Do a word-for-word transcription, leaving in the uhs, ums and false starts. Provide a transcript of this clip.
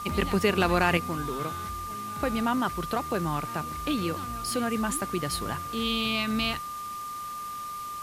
e per poter lavorare con loro. Poi mia mamma purtroppo è morta e io sono rimasta qui da sola. E me